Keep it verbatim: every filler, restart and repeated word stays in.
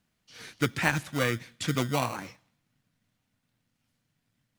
the pathway to the why.